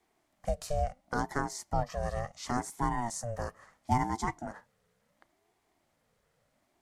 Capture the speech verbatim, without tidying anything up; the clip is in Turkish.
Peki Balkan sporcuları şanslılar arasında yer alacak mı?